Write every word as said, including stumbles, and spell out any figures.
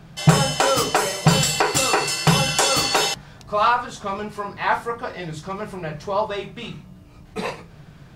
Clav is coming from Africa and it's coming from that twelve eight beat.